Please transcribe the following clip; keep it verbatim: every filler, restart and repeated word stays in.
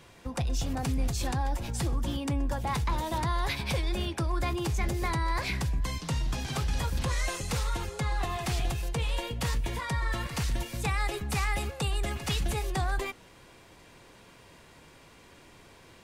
관심 없는 척 속이는 거 다 알아. 흘리고 다니잖아.